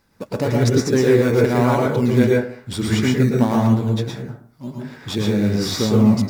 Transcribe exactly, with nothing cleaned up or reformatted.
A ta investice je ve finále o tom, že zruším ten plán toho večera. Že jsem